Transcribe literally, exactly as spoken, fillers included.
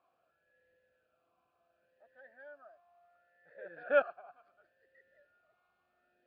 Okay, hammer it.